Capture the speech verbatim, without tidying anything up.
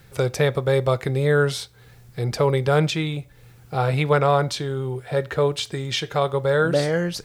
the Tampa Bay Buccaneers and Tony Dungy. Uh, he went on to head coach the Chicago Bears. Bears